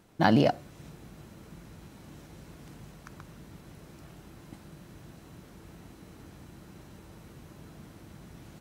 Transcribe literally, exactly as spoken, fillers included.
哪里啊？